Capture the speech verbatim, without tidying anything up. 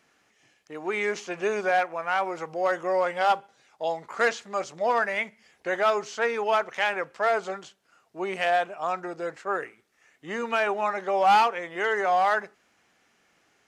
We used to do that when I was a boy growing up on Christmas morning to go see what kind of presents we had under the tree. You may want to go out in your yard